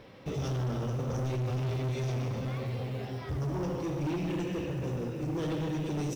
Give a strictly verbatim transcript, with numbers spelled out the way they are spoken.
നമ്മളൊക്കെ വീണ്ടെടുക്കപ്പെട്ടത് ഇന്ന് അനുഭവിക്കുന്ന